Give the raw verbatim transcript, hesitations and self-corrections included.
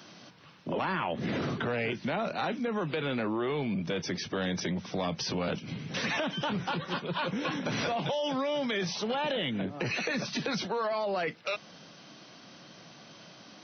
Wow. Great. Now, I've never been in a room that's experiencing flop sweat. The whole room is sweating. It's just, we're all like... Uh